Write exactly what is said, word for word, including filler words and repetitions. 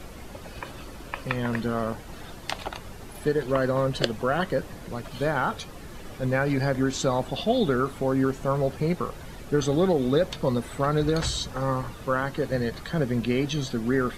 and uh, fit it right onto the bracket like that. And now you have yourself a holder for your thermal paper. There's a little lip on the front of this uh, bracket, and it kind of engages the rear